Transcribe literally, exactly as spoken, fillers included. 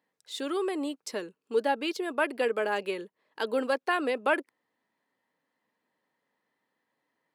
शुरूमे नीक छल मुदा बीचमे बड्ड गड़बड़ा गेल आ गुणवत्तामे बड्ड